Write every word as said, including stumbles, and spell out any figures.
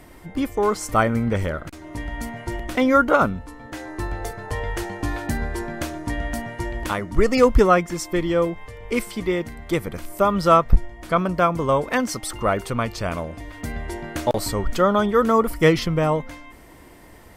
before styling the hair. And you're done! I really hope you liked this video. If you did, give it a thumbs up, comment down below and subscribe to my channel. Also turn on your notification bell